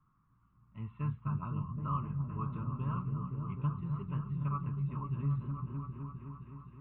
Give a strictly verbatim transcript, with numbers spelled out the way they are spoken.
Elle s'installe alors dans le Württemberg et participe à différentes actions du régiment.